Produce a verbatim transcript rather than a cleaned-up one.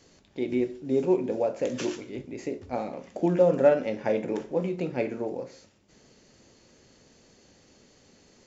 okay they they wrote in the WhatsApp group, okay, they said uh cool down run and hydro. What do you think hydro was?